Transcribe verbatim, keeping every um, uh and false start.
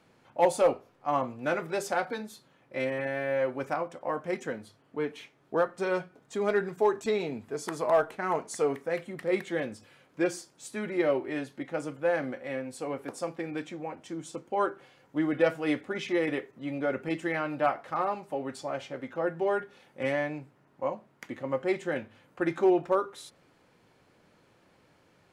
Also, um, none of this happens uh, without our patrons, which we're up to two hundred fourteen. This is our count, so thank you, patrons. This studio is because of them, and so if it's something that you want to support, we would definitely appreciate it. You can go to patreon.com forward slash heavy cardboard and, well, become a patron. Pretty cool perks.